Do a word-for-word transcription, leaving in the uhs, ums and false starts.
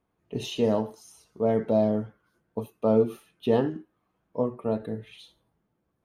The shelves were bare of both jam or crackers.